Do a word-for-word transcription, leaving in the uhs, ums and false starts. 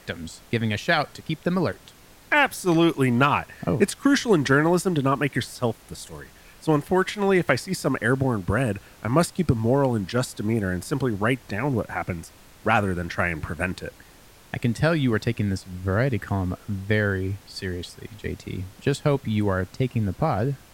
victims, giving a shout to keep them alert. Absolutely not. Oh. It's crucial in journalism to not make yourself the story. So unfortunately, if I see some airborne bread, I must keep a moral and just demeanor and simply write down what happens rather than try and prevent it. I can tell you are taking this variety column very seriously, J T. Just hope you are taking the pod